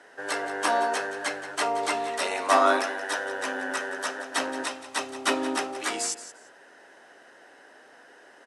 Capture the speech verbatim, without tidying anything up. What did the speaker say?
A minor.